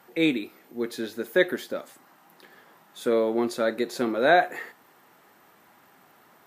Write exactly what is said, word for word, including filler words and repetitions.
eighty, which is the thicker stuff. So once I get some of that,